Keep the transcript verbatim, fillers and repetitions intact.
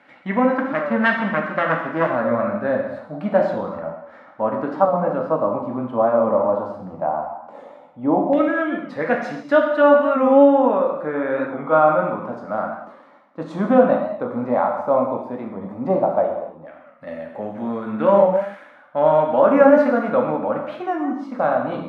이번에도 버틸 만큼 버티다가 드디어 반영하는데 속이 다 시원해요. 머리도 차분해져서 너무 기분 좋아요 라고 하셨습니다. 요거는 제가 직접적으로 그 공감은 못하지만 제 주변에 또 굉장히 악성 곱슬인 분이 굉장히 가까이 있거든요. 네, 그분도 어, 머리 하는 시간이 너무 머리 피는 시간이